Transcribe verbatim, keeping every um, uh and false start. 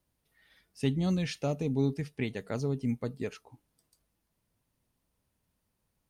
Соединенные Штаты будут и впредь оказывать им поддержку.